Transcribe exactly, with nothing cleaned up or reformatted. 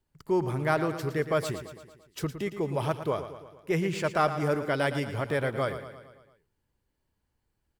को भङ्गालो छुटेपछि छुट्टीको महत्त्व केही शताब्दीहरूका लागि घटेर गयो।